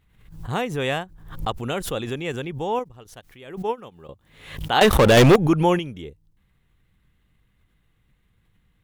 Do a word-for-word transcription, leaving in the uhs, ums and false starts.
High Jaya, আপোনাৰ ছোৱালীজনী এজনী বৰ ভাল ছাত্ৰী আৰু বৰ নম্ৰ। তাই সদায় মোক গুড মৰ্ণিং দিয়ে।